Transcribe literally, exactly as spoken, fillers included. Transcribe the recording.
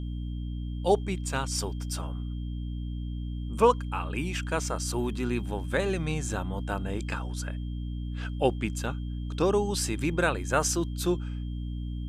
Opica sudcom. Vlk a líška sa súdili vo veľmi zamotanej kauze. Opica, ktorú si vybrali za sudcu,